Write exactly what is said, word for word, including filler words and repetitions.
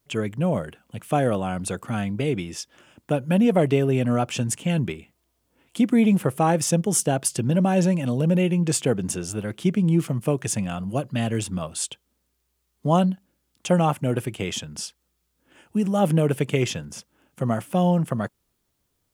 or ignored, like fire alarms or crying babies, but many of our daily interruptions can be. Keep reading for five simple steps to minimizing and eliminating disturbances that are keeping you from focusing on what matters most. one. Turn off notifications. We love notifications. From our phone, from our